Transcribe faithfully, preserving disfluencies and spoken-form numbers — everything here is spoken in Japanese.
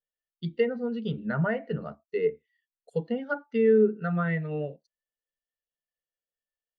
一定のその時期に名前っていうのがあって、古典派っていう名前の